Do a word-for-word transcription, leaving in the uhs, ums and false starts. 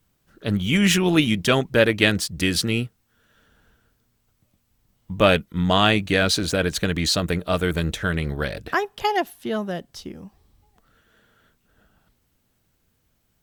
And usually you don't bet against Disney, but my guess is that it's going to be something other than Turning Red. I kind of feel that too.